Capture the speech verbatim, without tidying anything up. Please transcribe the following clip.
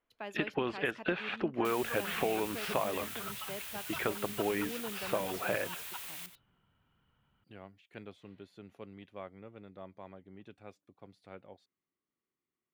It was as if the world had fallen silent, because the boy's soul had. Ja, ich kenne das so ein bisschen von Mietwagen, ne? Wenn du da ein paar Mal gemietet hast, bekommst du halt auch